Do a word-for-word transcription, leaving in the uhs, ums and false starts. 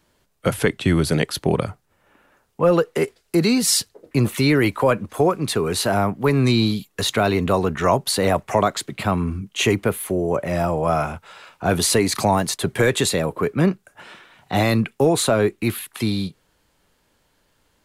affect you as an exporter? Well, it, it is, in theory, quite important to us. Uh, when the Australian dollar drops, our products become cheaper for our uh, overseas clients to purchase our equipment. And also, if the